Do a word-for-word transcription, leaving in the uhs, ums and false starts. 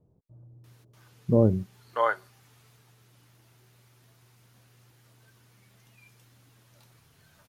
Neun. Neun.